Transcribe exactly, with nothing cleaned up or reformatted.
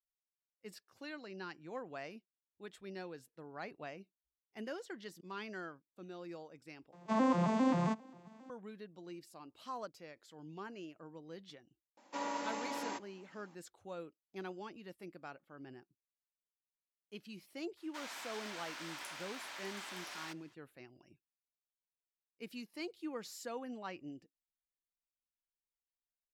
It's clearly not your way, which we know is the right way. And those are just minor familial examples. Or rooted beliefs on politics or money or religion. I recently heard this quote, and I want you to think about it for a minute. If you think you are so enlightened, go spend some time with your family. If you think you are so enlightened,